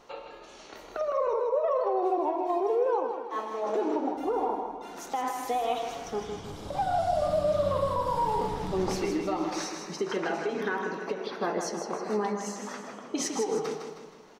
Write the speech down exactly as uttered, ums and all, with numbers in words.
Amor, está certo. Vamos, filho, vamos. A gente tem que andar bem rápido, porque aqui parece um pouco mais escuro.